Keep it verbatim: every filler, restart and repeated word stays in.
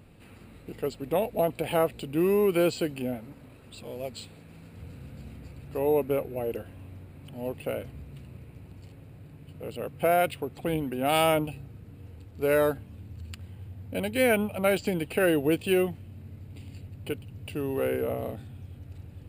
because we don't want to have to do this again. So let's go a bit wider. Okay. There's our patch. We're clean beyond there. And again, a nice thing to carry with you. Get to a uh,